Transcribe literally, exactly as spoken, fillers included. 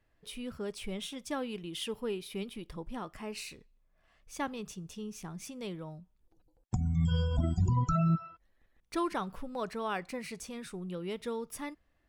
区和全市教育理事会选举投票开始。下面请听详细内容。州长库莫周二正式签署纽约州参